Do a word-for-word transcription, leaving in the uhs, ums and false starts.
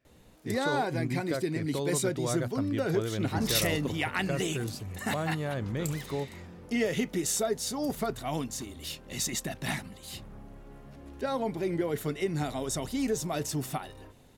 Ja, dann kann ich dir nämlich besser diese wunderhübschen Handschellen hier anlegen. Ihr Hippies seid so vertrauensselig. Es ist erbärmlich. Darum bringen wir euch von innen heraus auch jedes Mal zu Fall.